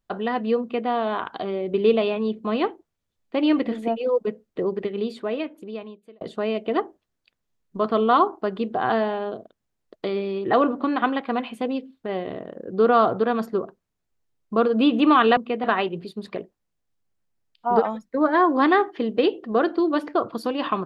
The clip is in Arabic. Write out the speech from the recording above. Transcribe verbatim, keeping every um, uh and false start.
قبلها بيوم كده، آه، بليله يعني في ميه. تاني يوم بالظبط. بتغسليه وبت... وبتغليه شويه، تسيبيه يعني يتسلق شويه كده. بطلعه بجيب بقى. آه، الاول بكون عامله كمان حسابي في آه، ذره ذره مسلوقه. برضو دي دي معلبه كده عادي، مفيش مشكله. اه ذره اه. مسلوقه. وانا في البيت برضو بسلق فاصوليا حمرا.